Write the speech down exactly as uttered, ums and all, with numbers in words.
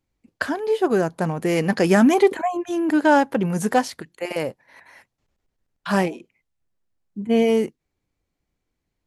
管理職だったので、なんか辞めるタイミングがやっぱり難しくて、はい。で、